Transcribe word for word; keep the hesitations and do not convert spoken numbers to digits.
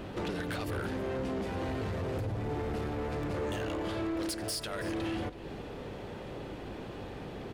to their cover. Now, let's get started.